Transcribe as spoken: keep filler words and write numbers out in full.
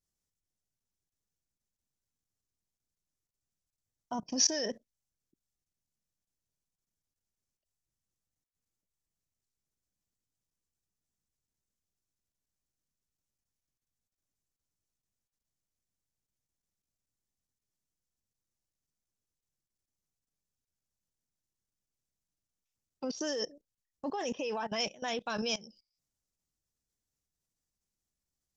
哦，不是，不是。不过你可以往那那一方面。